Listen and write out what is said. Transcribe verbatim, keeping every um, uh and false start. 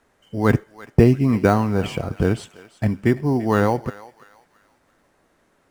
were taking down their shutters and people were opening